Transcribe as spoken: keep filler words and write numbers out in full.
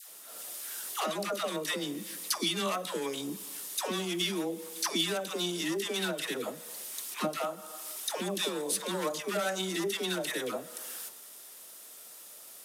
あの方の手に釘の跡を見、その指を釘跡に入れてみなければ、またその手をその脇腹に入れてみなければ、